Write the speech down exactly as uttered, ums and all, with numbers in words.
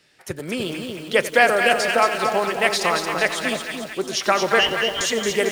to the mean, gets better, that's the Dodgers' opponent next time, next week with the Chicago Bears. Soon to get